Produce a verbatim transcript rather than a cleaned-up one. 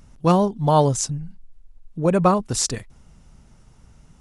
Well, Mollison, what about the stick?